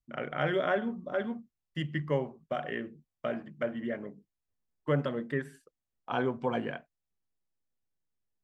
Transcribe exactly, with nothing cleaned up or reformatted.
Algo, algo, algo típico va- eh, val- valdiviano. Cuéntame, ¿qué es algo por allá?